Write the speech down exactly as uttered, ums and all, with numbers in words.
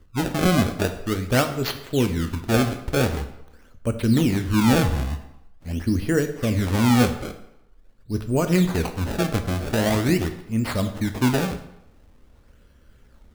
This manuscript was doubtless for you to play with pleasure, but to me who know him, and who hear it from his own lips, with what interest and sympathy shall I read it in some future day?